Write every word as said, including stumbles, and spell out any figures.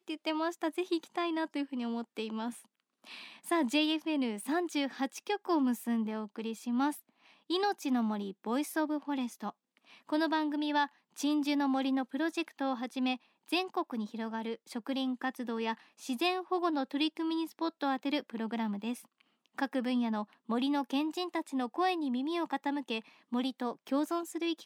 言ってました。ぜひ行きたいなというふうに思っています。さあ ジェイエフエヌさんじゅうはちきょくを結んでお送りします。命の森ボイスオブフォレスト。この番組は鎮守の森のプロジェクトをはじめ、全国に広がる植林活動や自然保護の取り組みにスポットを当てるプログラムです。各分野の森の賢人たちの声に耳を傾け、森と共存する生き